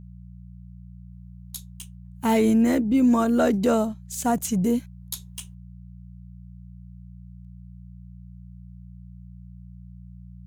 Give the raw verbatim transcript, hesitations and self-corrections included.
Àìná bímọ lọ́jọ́ Sátidé.